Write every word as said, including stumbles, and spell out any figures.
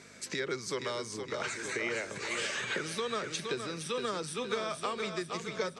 Era în zona Azuga. În zona, citez, în zona Azuga am identificat